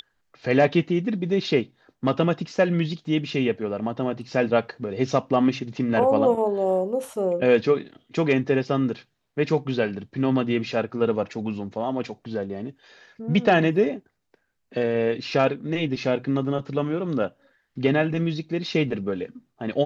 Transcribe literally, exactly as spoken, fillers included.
Felaket iyidir. Bir de şey, matematiksel müzik diye bir şey yapıyorlar. Matematiksel rock, böyle hesaplanmış ritimler Allah falan. Allah, nasıl? Evet, çok çok enteresandır ve çok güzeldir. Pneuma diye bir şarkıları var, çok uzun falan ama çok güzel yani. Bir Hmm. tane de e, şarkı neydi, şarkının adını hatırlamıyorum da genelde müzikleri şeydir böyle. Hani